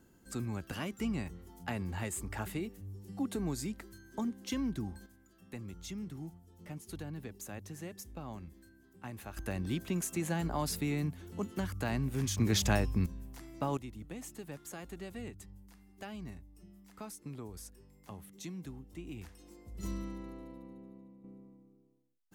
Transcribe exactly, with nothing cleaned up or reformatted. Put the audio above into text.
So nur drei Dinge: einen heißen Kaffee, gute Musik und Jimdo. Denn mit Jimdo kannst du deine Webseite selbst bauen. Einfach dein Lieblingsdesign auswählen und nach deinen Wünschen gestalten. Bau dir die beste Webseite der Welt. Deine. Kostenlos auf jimdo punkt de.